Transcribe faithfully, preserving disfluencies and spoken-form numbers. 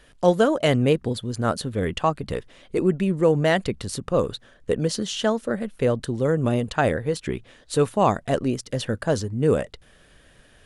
Although Ann Maples was not so very talkative, it would be romantic to suppose that Missus Shelfer had failed to learn my entire history, so far, at least, as her cousin knew it.